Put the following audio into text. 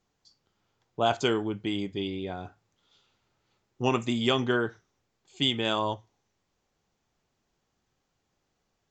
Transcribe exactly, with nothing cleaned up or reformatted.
Laughter would be the uh, one of the younger female